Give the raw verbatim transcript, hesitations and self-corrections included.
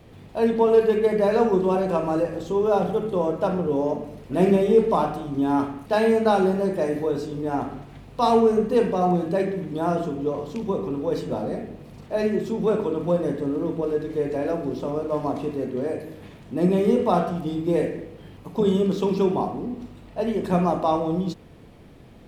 အဲ့ဒီ political dialogue ကိုသွားတဲ့အခါမှာလည်းအစိုးရလွှတ်တော်တပ်မတော်နိုင်ငံရေးပါတီများတိုင်းရင်းသားလက်နက်ကိုင်ဖွဲ့စည်းများပါဝင်တဲ့ပါဝင်တိုက်တူများဆိုပြီးတော့အစုဖွဲ့ခုနှစ်ဖွဲ့ရှိပါတယ်အဲ့ဒီအစုဖွဲ့ခုနှစ်ဖွဲ့နဲ့ကျွန်တော်တို့ political dialogue ကိုဆောင်ရွက်တော့မှဖြစ်တဲ့အတွက်နိုင်ငံရေးပါတီတွေကအခွင့်အရေးမဆုံးရှုံးပါဘူးအဲ့ဒီအခါမှာပါဝင်ပြီး